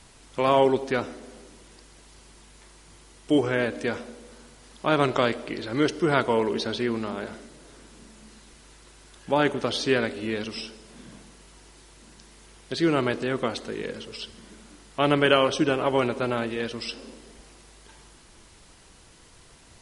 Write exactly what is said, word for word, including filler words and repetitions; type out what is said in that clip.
Laulut ja puheet ja aivan kaikki, Isä. Myös pyhäkoulu, Isä, siunaa ja vaikuta sielläkin, Jeesus. Ja siunaa meitä jokaista, Jeesus. Anna meidän olla sydän avoinna tänään, Jeesus.